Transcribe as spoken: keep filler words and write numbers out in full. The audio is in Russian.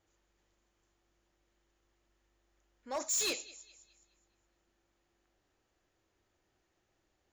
молчи